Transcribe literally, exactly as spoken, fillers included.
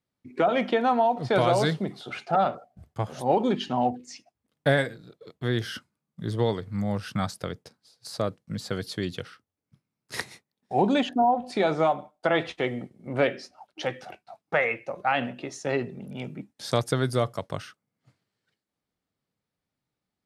Velik je nama opcija Pazi. za osmicu, šta? Pa. Odlična opcija. E, viš, izvoli, možeš nastaviti. Sad mi se već sviđaš. Odlična opcija za trećeg veznog, četvrtog, petog, aj nek je sedmi, nije bitno. Sad se već zakapaš.